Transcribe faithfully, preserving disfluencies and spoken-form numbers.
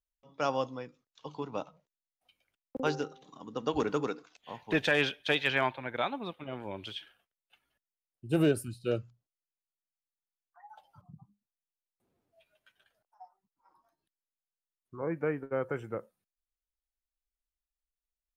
prawo od mojej... O kurwa. Chodź do... do, do góry, do góry. O, ty czaisz, czajcie, że ja mam to nagrane, bo zapomniałem wyłączyć. Gdzie wy jesteście? No idę, idę, ja też idę.